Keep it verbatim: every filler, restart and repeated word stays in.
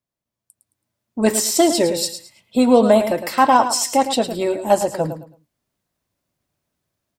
With scissors, he will make a cut-out sketch of you as a comp.